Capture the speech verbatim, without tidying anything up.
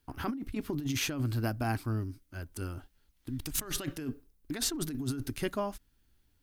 How many people did you shove into that back room at the the, the first, like the, I guess it was the, was it the kickoff?